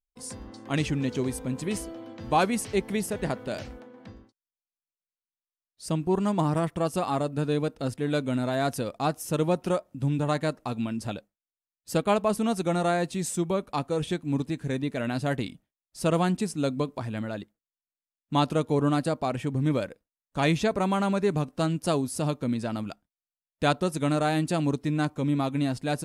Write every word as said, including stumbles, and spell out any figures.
आणि शून्य चोवीस पंचवीस बावीस एकवीस सत्याहत्तर. संपूर्ण महाराष्ट्राचं आराध्य दैवत असलेलं गणरायाचं आज सर्वत्र धुमधडाक्यात आगमन झालं. सकाळपासूनच गणरायाची सुबक आकर्षक मूर्ती खरेदी करण्यासाठी सर्वांचीच लगबग पाहायला मिळाली. मात्र कोरोनाच्या पार्श्वभूमीवर काहीशा प्रमाणामध्ये भक्तांचा उत्साह कमी जाणवला. त्यातच गणरायांच्या मूर्तींना कमी मागणी असल्याचं